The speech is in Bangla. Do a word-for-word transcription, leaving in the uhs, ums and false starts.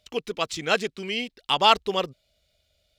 করতে পারছি না যে তুমি আবার তোমার